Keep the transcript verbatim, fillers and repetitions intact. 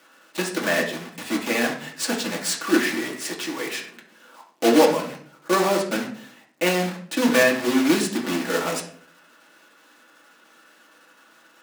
Just imagine, if you can, such an excruciating situation. A woman, her husband, and two men who used to be her husband.